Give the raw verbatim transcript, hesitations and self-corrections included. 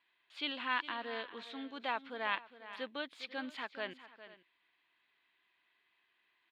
सिलहा आरो उसुंगुदाफोरा जोबोद सिखोन साखोन।